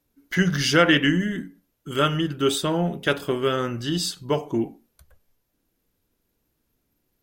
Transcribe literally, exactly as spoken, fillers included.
Puig-Jalelu, vingt mille deux cent quatre-vingt-dix Borgo